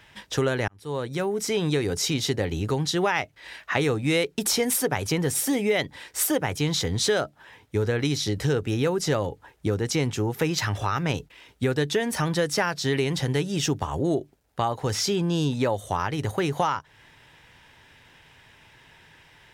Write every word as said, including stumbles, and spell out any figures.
除了两座幽静又有气势的离宫之外，还有约一千四百间的寺院、四百间神社，有的历史特别悠久，有的建筑非常华美，有的珍藏着价值连城的艺术宝物，包括细腻又华丽的绘画。